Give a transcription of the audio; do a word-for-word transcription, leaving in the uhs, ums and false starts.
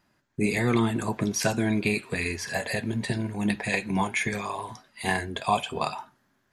The airline opened southern gateways at Edmonton, Winnipeg, Montreal and Ottawa.